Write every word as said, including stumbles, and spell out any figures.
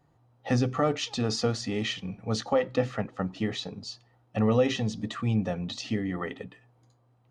His approach to association was quite different from Pearson's, and relations between them deteriorated.